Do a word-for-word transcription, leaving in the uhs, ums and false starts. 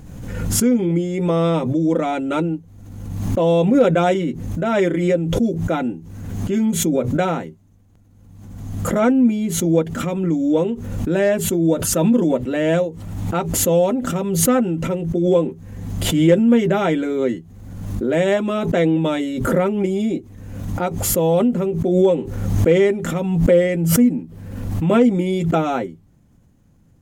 ซึ่งมีมาบูราณนั้นต่อเมื่อใดได้เรียนถูกกันจึงสวดได้ครั้นมีสวดคำหลวงและสวดสำรวจแล้วอักษรคำสั้นทั้งปวงเขียนไม่ได้เลยและมาแต่งใหม่ครั้งนี้อักษรทั้งปวงเป็นคำเป็นสิ้นไม่มีตาย